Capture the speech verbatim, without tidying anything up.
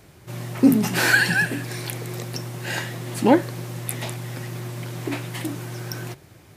Some more?